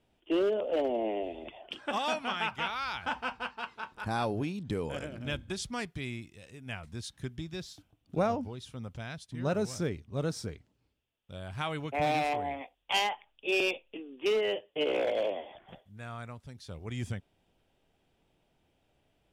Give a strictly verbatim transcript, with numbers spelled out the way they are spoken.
Oh, my God. How we doing? Now, this might be, now, this could be this well, uh, voice from the past here? Let us what? see. Let us see. Uh, Howie, what can I do for you? No, I don't think so. What do you think?